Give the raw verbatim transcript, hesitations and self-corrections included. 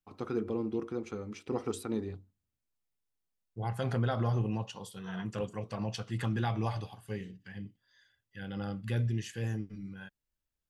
اعتقد البالون دور كده مش مش هتروح له السنه دي يعني. وعارفان كان بيلعب لوحده في الماتش اصلا، يعني انت لو اتفرجت على الماتش هتلاقيه كان بيلعب لوحده حرفيا، فاهم؟ يعني انا بجد مش فاهم